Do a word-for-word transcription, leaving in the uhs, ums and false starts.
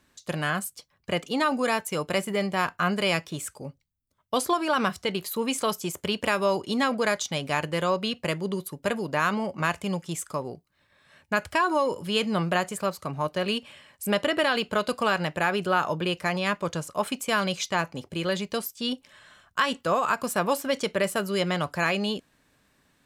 štrnásť pred inauguráciou prezidenta Andreja Kisku. Oslovila ma vtedy v súvislosti s prípravou inauguračnej garderóby pre budúcu prvú dámu Martinu Kiskovú. Nad kávou v jednom bratislavskom hoteli sme preberali protokolárne pravidlá obliekania počas oficiálnych štátnych príležitostí, aj to, ako sa vo svete presadzuje meno krajiny